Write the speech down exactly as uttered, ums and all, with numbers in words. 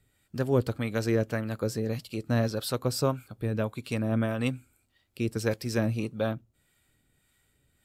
De voltak még az életemnek azért egy-két nehezebb szakasza, ha például ki kéne emelni. kétezer-tizenhétben